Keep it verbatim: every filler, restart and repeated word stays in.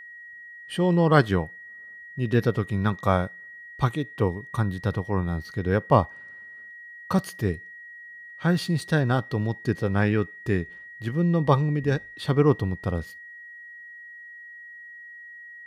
小脳ラジオに出た時になんかパキッと感じたところなんですけど、やっぱかつて配信したいなと思ってた内容って自分の番組で喋ろうと思ったら